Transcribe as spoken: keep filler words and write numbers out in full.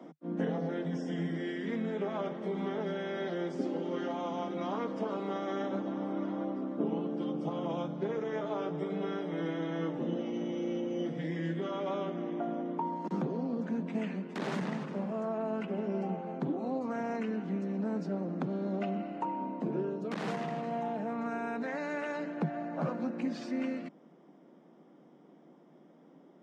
इन रात में सोया ना था मैं, वो तो था तेरे याद में वो हीरा। लोग कहते हैं पागल तू, मैं भी न जाना, दिल दुखाया है मैंने अब किसी